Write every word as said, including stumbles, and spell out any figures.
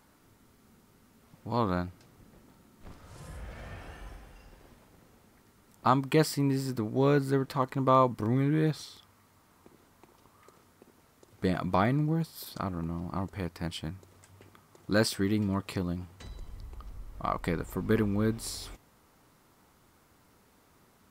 Well then. I'm guessing this is the woods they were talking about. Brunilus? Bineworths? I don't know. I don't pay attention. Less reading, more killing. Okay, the Forbidden Woods.